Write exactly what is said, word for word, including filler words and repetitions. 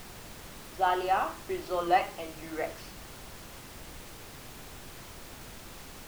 Zalia, Frisolac and Durex.